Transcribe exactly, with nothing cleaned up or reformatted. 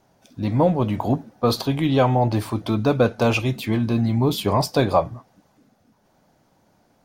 Les membres du groupe postent régulièrement des photos d'abattage rituel d'animaux sur Instagram.